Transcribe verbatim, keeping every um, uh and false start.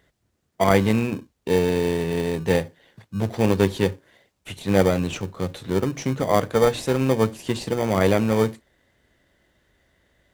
ailenin ee, de bu konudaki fikrine ben de çok katılıyorum. Çünkü arkadaşlarımla vakit geçirmem, ailemle vakit